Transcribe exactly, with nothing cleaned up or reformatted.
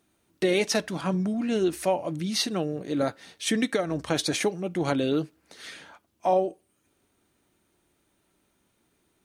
data, du har mulighed for at vise nogle, eller synliggøre nogle præstationer, du har lavet. Og